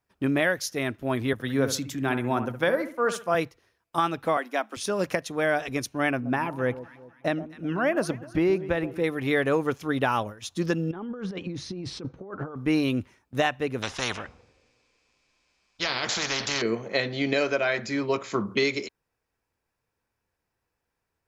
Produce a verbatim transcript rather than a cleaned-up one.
numeric standpoint here for U F C two ninety-one. The very first fight on the card, you got Priscilla Cachoeira against Miranda Maverick. And Miranda's a big betting favorite here at over three dollars. Do the numbers that you see support her being that big of a favorite? Yeah, actually they do. And you know that I do look for big